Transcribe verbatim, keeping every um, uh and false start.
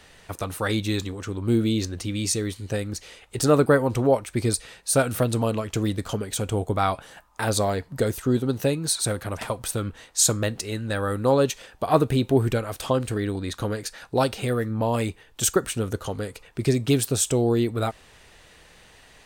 have done for ages, and you watch all the movies and the T V series and things, it's another great one to watch because certain friends of mine like to read the comics I talk about as I go through them and things, so it kind of helps them cement in their own knowledge. But other people who don't have time to read all these comics like hearing my description of the comic because it gives the story without